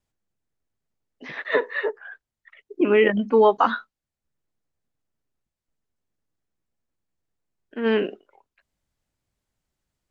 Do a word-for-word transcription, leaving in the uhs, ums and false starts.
你们人多吧？嗯，